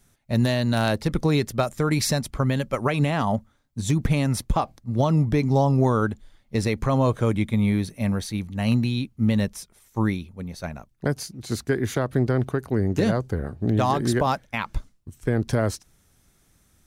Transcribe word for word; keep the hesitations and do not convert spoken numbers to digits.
And then uh, typically it's about thirty cents per minute. But right now, Zupan's Pup, one big long word, is a promo code you can use and receive ninety minutes free when you sign up. That's just get your shopping done quickly and get yeah. out there. You, Dog you Spot app. Fantastic.